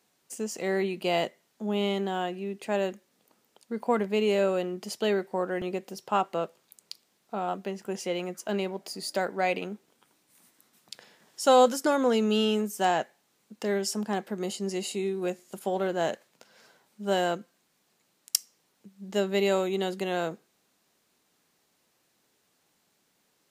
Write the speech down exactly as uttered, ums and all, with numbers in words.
It's this error you get when uh, you try to record a video in Display Recorder and you get this pop-up uh, basically stating it's unable to start writing. So this normally means that there's some kind of permissions issue with the folder that the the video, you know, is gonna